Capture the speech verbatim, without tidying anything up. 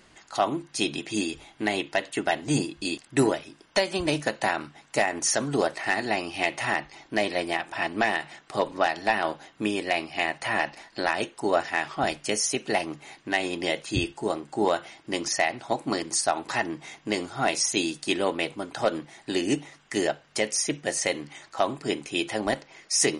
ของ จี ดี พี ในปัจจุบันนี้อีกด้วยแต่อย่างไรก็ตามการสำรวจหาแหล่งแร่ธาตุในระยะผ่านมาพบว่าลาวมีแหล่งแร่ธาตุหลายกว่าห้าร้อยเจ็ดสิบแหล่งในเนื้อที่กว้างกว่า หนึ่งแสนหกหมื่นสองพันหนึ่งร้อยสี่ กิโลเมตรมณฑลหรือเกือบ เจ็ดสิบเปอร์เซ็นต์ ของพื้นที่ทั้งหมดซึ่ง